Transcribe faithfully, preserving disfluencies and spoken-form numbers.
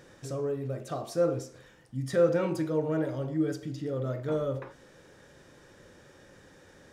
It's already like top sellers. You tell them to go run it on U S P T O dot gov.